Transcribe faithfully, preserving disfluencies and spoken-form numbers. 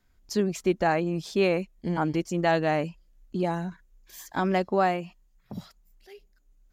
two weeks later, you hear mm. I'm dating that guy. Yeah. I'm like, why? What? Like,